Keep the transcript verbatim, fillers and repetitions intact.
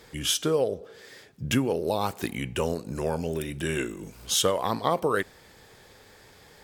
You still do a lot that you don't normally do. So I'm operating